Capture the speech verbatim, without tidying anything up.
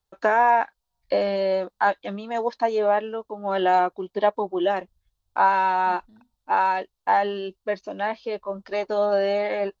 acá eh, a, a mí me gusta llevarlo como a la cultura popular, a, Ujú. a- al personaje concreto de